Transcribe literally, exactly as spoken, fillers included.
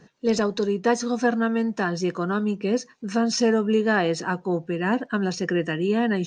Les autoritats governamentals i econòmiques van ser obligades a cooperar amb la secretaria en això.